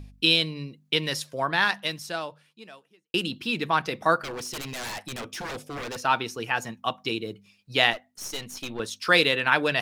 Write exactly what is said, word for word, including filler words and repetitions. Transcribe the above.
in in this format. And so, you know, his A D P, Devontae Parker, was sitting there at, you know, two oh four. This obviously hasn't updated yet since he was traded. And I went